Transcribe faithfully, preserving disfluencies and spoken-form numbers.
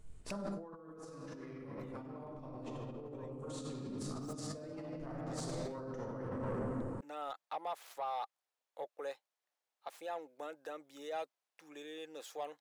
Some quarter of a century ago, the Commonwealth published a rule for students on the study and practice of oratory. Na amafa okle afiang bandan biya tulele no swan